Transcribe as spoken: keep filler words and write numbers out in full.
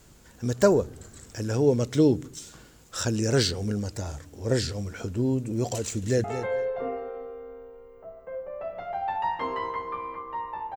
لما توا اللي هو مطلوب خلي يرجعوا من المطار ورجعوا من الحدود ويقعد في بلاد